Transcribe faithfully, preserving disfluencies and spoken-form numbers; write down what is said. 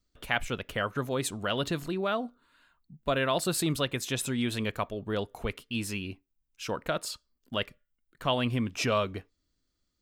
capture the character voice relatively well, but it also seems like it's just through using a couple real quick, easy shortcuts, like calling him Jug